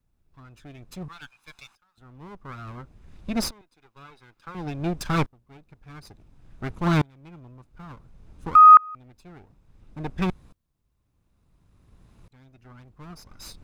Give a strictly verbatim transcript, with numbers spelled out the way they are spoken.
Upon treating two hundred fifty tons or more per hour, he decided to devise an entirely new type of great capacity, requiring a minimum of power for the material, and to pay during the drying process.